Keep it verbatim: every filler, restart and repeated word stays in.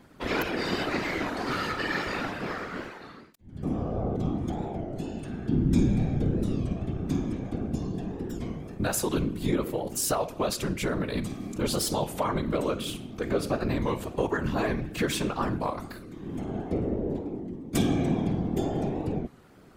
Nestled in beautiful southwestern Germany, there's a small farming village that goes by the name of Obernheim-Kirchen-Armbach.